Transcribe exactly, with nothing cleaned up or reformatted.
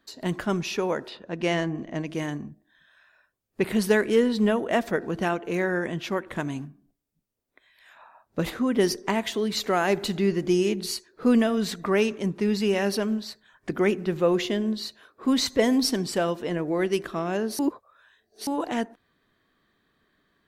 and come short again and again, because there is no effort without error and shortcoming. But who does actually strive to do the deeds? Who knows great enthusiasms, the great devotions? Who spends himself in a worthy cause? Who, who at